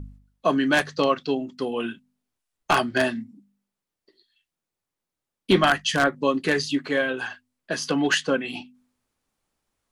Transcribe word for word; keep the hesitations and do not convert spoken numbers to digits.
ami megtartónktól. Amen. Imádságban kezdjük el ezt a mostani